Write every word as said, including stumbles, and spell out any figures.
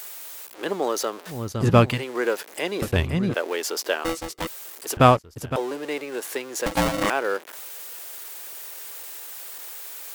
Minimalism, Minimalism is about getting rid of anything any. that weighs us down. It's about, it's about eliminating the things that don't matter